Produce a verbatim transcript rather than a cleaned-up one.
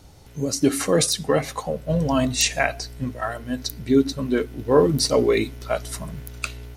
It was the first graphical online chat environment built on the WorldsAway platform.